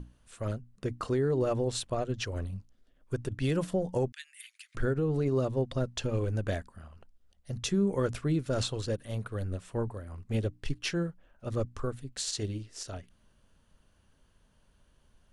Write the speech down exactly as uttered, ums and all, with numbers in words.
front the clear level spot adjoining, with the beautiful open and comparatively level plateau in the background, and two or three vessels at anchor in the foreground made a picture of a perfect city site.